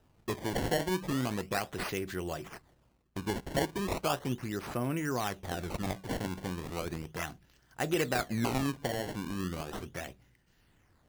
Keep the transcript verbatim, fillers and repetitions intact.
It's a seventeen I'm about to save your life. Because typing stuff into your phone or your iPad is not the same thing as writing it down. I get about nine thousand emails a day.